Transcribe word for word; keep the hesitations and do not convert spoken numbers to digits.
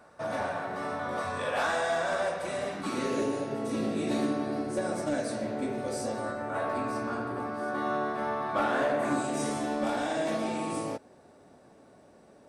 that I can give to you. Sounds nice when people are singing, my peace, my peace, my peace, my peace.